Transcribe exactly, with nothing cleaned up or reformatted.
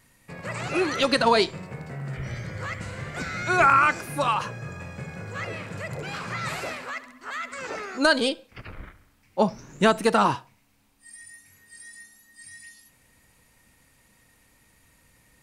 避けた方がいい。うわー、くそ。何？お、やっつけた。